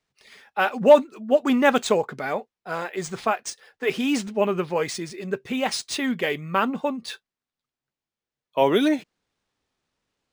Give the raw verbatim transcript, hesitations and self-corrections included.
Uh, one, what we never talk about uh, is the fact that he's one of the voices in the P S two game Manhunt. Oh, really?